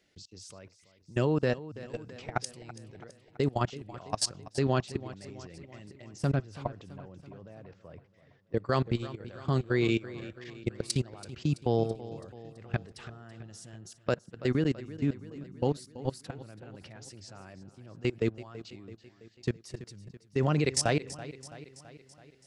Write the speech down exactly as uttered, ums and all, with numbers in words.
is like, know that the, the casting, the, they want you to be awesome. They want you to be amazing. And, and sometimes it's hard to know and feel that if like they're grumpy or they're hungry, or, you know, they're seeing a lot of people, or they don't have the time in a sense. But but they really, they do. Most most times when I've been on the casting side, you know, they they want you to to, to they want to get excited.